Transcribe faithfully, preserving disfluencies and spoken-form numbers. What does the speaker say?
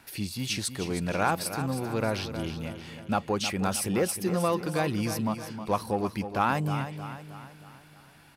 физического и нравственного вырождения, на почве наследственного алкоголизма, плохого питания